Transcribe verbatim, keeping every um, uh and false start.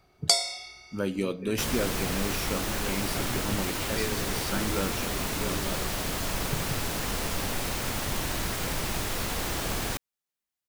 و یادداشتی از جناب شاه که این سکه‌ها مال کسی است که سنگ برشان اختیار دارد.